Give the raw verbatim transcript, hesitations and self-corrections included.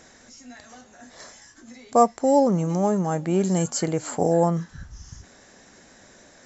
пополни мой мобильный телефон